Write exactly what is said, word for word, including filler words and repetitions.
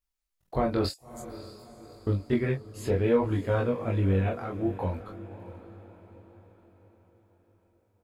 Cuando un tigre se ve obligado a liberar a Wukong.